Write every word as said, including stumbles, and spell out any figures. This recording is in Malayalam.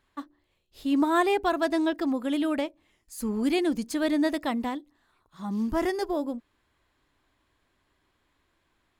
ഹിമാലയ പർവ്വതങ്ങൾക്ക് മുകളിലൂടെ സൂര്യൻ ഉദിച്ചുവരുന്നത് കണ്ടാൽ അമ്പരന്നു പോകും.